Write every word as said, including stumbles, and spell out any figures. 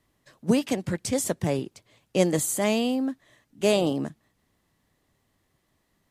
we can participate in the same game